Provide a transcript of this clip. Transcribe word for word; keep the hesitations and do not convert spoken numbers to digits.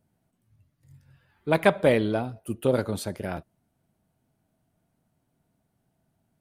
La cappella, tuttora consacrata